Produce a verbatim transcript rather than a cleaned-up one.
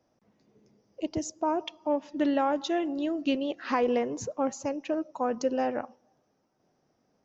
It is part of the larger New Guinea Highlands or Central Cordillera.